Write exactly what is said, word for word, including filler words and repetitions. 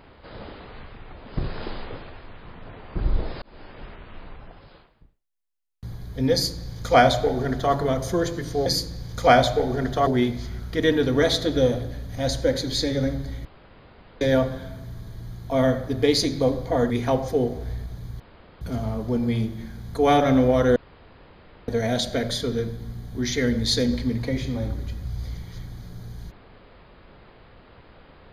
In this class, what we're going to talk about first, before this class, what we're going to talk, we get into the rest of the aspects of sailing. Sail are the basic boat part, be helpful uh, when we go out on the water, other aspects, so that we're sharing the same communication language.